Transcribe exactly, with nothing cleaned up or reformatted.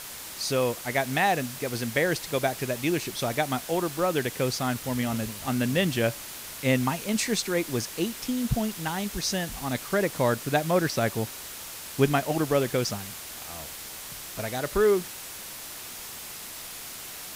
So I got mad and I was embarrassed to go back to that dealership. So I got my older brother to co-sign for me on the on the Ninja, and my interest rate was eighteen point nine percent on a credit card for that motorcycle with my older brother co-signing. Wow. But I got approved.